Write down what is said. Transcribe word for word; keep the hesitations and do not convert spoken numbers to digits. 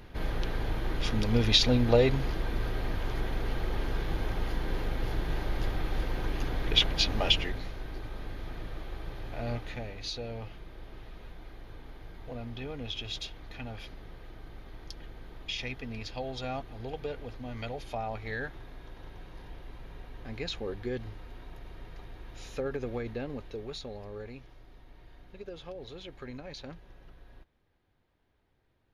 from the movie Sling Blade. Guess we get some mustard. Okay, so what I'm doing is just kind of shaping these holes out a little bit with my metal file here. I guess we're a good third of the way done with the whistle already. Look at those holes. Those are pretty nice, huh?